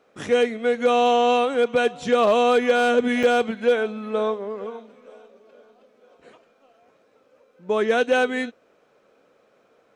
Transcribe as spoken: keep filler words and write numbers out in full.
خیمگاه بچه های ابی عبدالله باید همین